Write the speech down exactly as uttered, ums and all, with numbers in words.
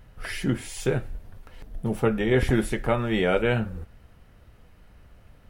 Skjusse. Noe for det skjusse kan videre.